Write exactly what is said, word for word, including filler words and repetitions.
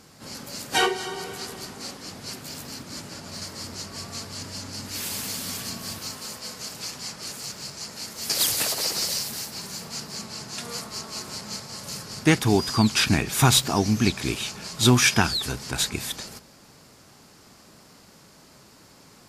Der Tod kommt schnell, fast augenblicklich. So stark wirkt das Gift.